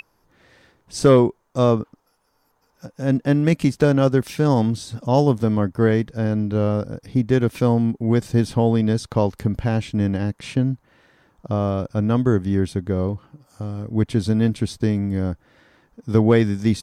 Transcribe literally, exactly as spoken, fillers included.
So, uh, and and Mickey's done other films. All of them are great. And uh, he did a film with His Holiness called Compassion in Action uh, a number of years ago, uh, which is an interesting, uh, the way that these